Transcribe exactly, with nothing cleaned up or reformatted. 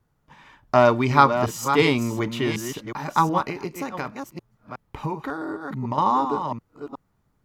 Uh, we have the Sting, which is I, I want. It's like a poker mob.